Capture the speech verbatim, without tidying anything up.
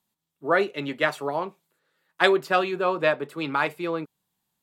right and you guess wrong. I would tell you, though, that between my feelings